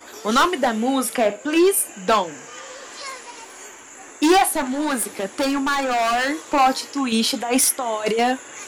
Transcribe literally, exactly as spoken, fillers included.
O nome da música é Please Don't. E essa música tem o maior plot twist da história